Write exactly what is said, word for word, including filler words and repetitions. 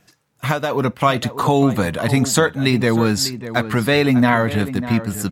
how that would apply to COVID. I think certainly there was a prevailing narrative that people